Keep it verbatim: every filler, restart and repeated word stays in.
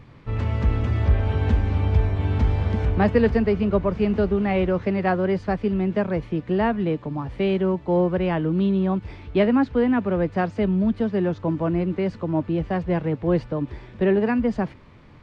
Más del ochenta y cinco por ciento de un aerogenerador es fácilmente reciclable, como acero, cobre, aluminio, y además pueden aprovecharse muchos de los componentes como piezas de repuesto. Pero el gran desafío